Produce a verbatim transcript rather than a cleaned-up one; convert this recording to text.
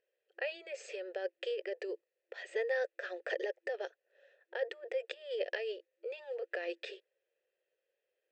ꯑꯩꯅ ꯁꯦꯝꯕ ꯀꯦꯛ ꯑꯗꯨ ꯐꯖꯅ ꯀꯥꯝꯈꯠꯂꯛꯇꯕ ꯑꯗꯨꯗꯒꯤ ꯑꯩ ꯅꯤꯡꯕ ꯀꯥꯏꯈꯤ꯫